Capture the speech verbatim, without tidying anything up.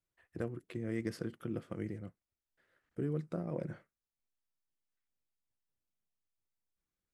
Era porque había que salir con la familia, ¿no? Pero igual estaba buena.